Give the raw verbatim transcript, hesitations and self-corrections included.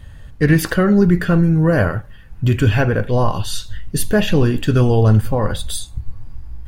It is currently becoming rare due to habitat loss, especially to the lowland forests.